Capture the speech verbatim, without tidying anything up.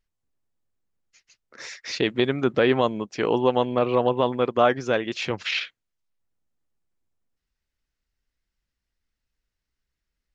Şey benim de dayım anlatıyor. O zamanlar Ramazanları daha güzel geçiyormuş.